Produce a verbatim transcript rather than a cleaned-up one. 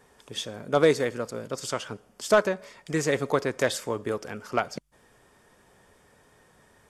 Dus uh, dan weten we even dat we, dat we straks gaan starten. En dit is even een korte test voor beeld en geluid.